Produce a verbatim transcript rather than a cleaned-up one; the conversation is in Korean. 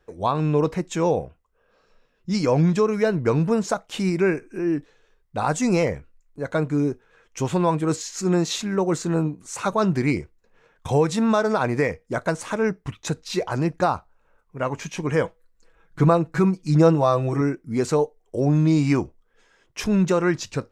왕 노릇했죠. 이 영조를 위한 명분 쌓기를 나중에 약간 그 조선 왕조를 쓰는 실록을 쓰는 사관들이 거짓말은 아니되 약간 살을 붙였지 않을까라고 추측을 해요. 그만큼 인현 왕후를 위해서 only you, 충절을 지켰다.